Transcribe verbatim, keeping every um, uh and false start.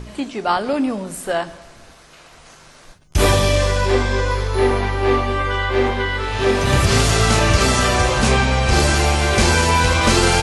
T G Ballo News.